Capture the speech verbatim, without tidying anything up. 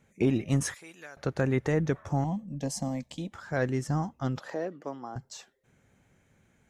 Il inscrit la totalité des points de son équipe réalisant un très bon match.